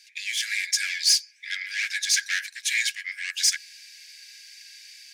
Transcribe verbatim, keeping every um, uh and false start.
usually entails more than just a graphical change, but more of just like